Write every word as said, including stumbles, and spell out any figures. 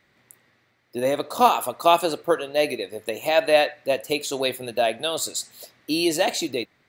Do they have a cough? A cough is a pertinent negative. If they have that, that takes away from the diagnosis. E is exudate.